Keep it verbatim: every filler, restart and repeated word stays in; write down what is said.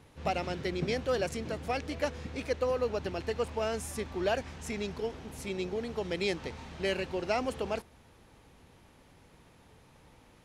para mantenimiento de la cinta asfáltica y que todos los guatemaltecos puedan circular sin, sin ningún inconveniente. Les recordamos tomar